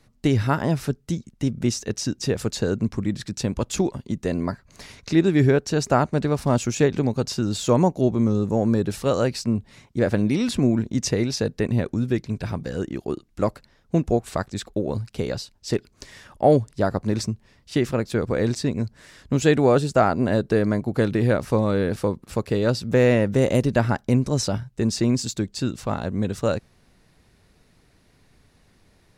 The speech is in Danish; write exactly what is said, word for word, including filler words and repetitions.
Det har jeg, fordi det vist er tid til at få taget den politiske temperatur i Danmark. Klippet, vi hørte til at starte med, det var fra Socialdemokratiets sommergruppemøde, hvor Mette Frederiksen i hvert fald en lille smule i tale satte den her udvikling, der har været i Rød Blok. Hun brugte faktisk ordet kaos selv. Og Jakob Nielsen, chefredaktør på Altinget. Nu sagde du også i starten, at uh, man kunne kalde det her for, uh, for, for kaos. Hvad, hvad er det, der har ændret sig den seneste stykke tid fra, at Mette Frederiksen